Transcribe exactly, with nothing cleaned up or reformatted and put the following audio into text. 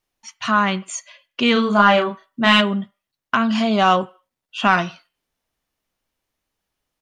paent, gulddail, mewn, angheuol, rhai.